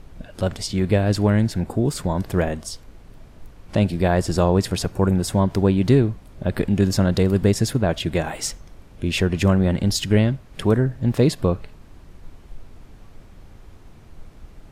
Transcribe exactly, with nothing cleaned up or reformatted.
I'd love to see you guys wearing some cool swamp threads. Thank you guys as always for supporting the swamp the way you do. I couldn't do this on a daily basis without you guys. Be sure to join me on Instagram, Twitter, and Facebook.